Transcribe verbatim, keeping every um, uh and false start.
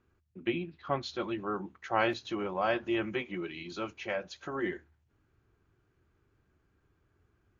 Bede constantly re- tries to elide the ambiguities of Chad's career.